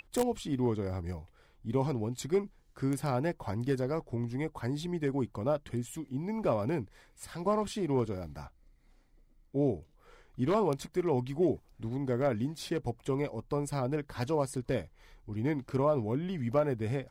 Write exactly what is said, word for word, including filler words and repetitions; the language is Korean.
특정없이 이루어져야 하며 이러한 원칙은 그 사안의 관계자가 공중에 관심이 되고 있거나 될 수 있는가와는 상관없이 이루어져야 한다. 오. 이러한 원칙들을 어기고 누군가가 린치의 법정에 어떤 사안을 가져왔을 때 우리는 그러한 원리 위반에 대해